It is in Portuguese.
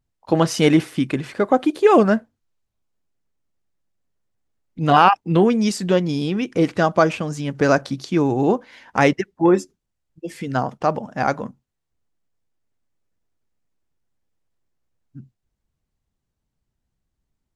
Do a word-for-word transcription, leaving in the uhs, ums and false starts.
Como assim ele fica? Ele fica com a Kikyo, né? Na, no início do anime, ele tem uma paixãozinha pela Kikyo. Aí depois, no final, tá bom, é agora.